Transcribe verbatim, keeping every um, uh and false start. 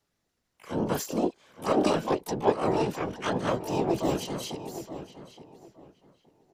Conversely, can be affected by our environment and healthy relationships.